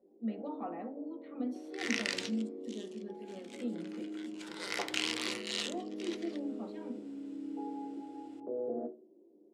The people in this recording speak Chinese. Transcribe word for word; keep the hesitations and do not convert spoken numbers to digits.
美国好莱坞他们现在的音这个这个这个电影水平，我最近好像。